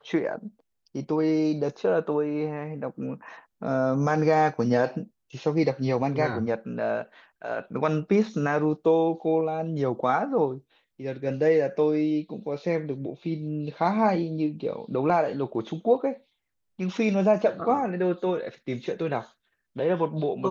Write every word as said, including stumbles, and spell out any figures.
Chuyện thì tôi đợt trước là tôi hay đọc ờ, manga của Nhật. Thì sau khi đọc nhiều manga của À, Nhật, ờ, ờ, One Piece, Naruto, Conan nhiều quá rồi, thì đợt gần đây là tôi cũng có xem được bộ phim khá hay như kiểu Đấu La Đại Lục của Trung Quốc ấy, nhưng phim nó ra chậm quá à, nên đôi tôi lại phải tìm chuyện tôi đọc. Đấy là một bộ mà